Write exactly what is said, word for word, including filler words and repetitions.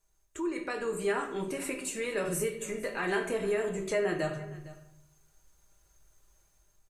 Tous les Padoviens ont effectué leurs études à l'intérieur du Canada.